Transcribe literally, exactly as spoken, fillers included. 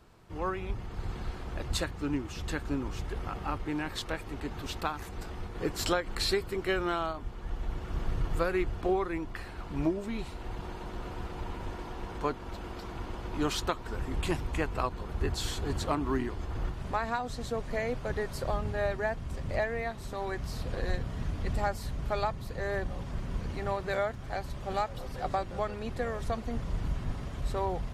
Worrying? Check the news, check the news. I've been expecting it to start. It's like sitting in a very boring movie, but you're stuck there. You can't get out of it. It's it's unreal. My house is okay, but it's on the red area, so it's uh, it has collapsed. Uh, you know, the earth has collapsed about one meter or something. So.